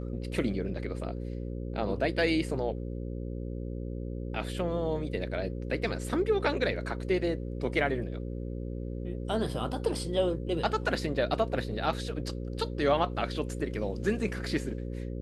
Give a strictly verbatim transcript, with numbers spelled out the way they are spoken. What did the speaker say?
距離によるんだけどさ、あの、大体その、アクションみたいだから、大体まあさんびょうかんぐらいは確定で解けられるのよ。あ、なんですよ。当たったら死んじゃうレベル。当たったら死んじゃう。当たったら死んじゃう。アクション、ちょ、ちょっと弱まったアクションって言ってるけど、全然確信する。